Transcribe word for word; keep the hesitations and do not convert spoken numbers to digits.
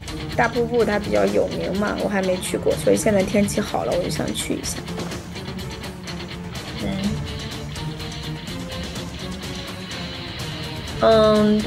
大瀑布它比较有名嘛，我还没去过，所以现在天气好了，我就想去一下。嗯，嗯。